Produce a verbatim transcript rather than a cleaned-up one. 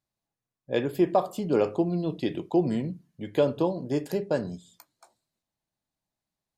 Elle fait partie de la communauté de communes du canton d'Étrépagny.